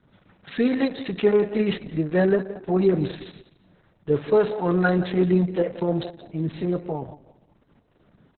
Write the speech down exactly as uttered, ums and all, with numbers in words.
Philips Securities developed Poems, the first online trading platforms in Singapore.